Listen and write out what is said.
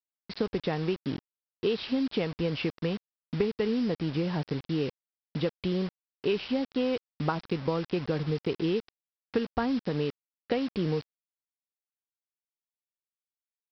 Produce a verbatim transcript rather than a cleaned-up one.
انیس سو پچانوے کی Asian champion شپ میں بہترین نتیجے حاصل کیے، جب ٹیم ایشیا کے باسکٹ بال کے گڑھ میں سے ایک فلپائن سمیت کئی ٹیموں